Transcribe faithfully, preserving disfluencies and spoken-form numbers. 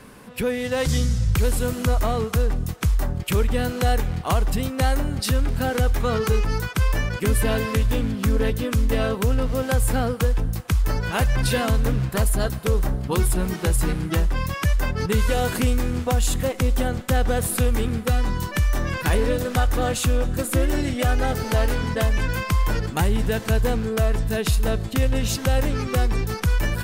Ko'ylaging ko'zimni oldi, ko'rganlar ortingdan jim qarab qoldi. Go'zalliging yuragimga g'ulg'ula soldi. Hajjonim tasadduq bo'lsin-da senga. Nigohing boshqa ekan tabassumingdan, qayrilma shu qizil yanoqlaringdan, mayda qadamlar tashlab kelishlaringdan.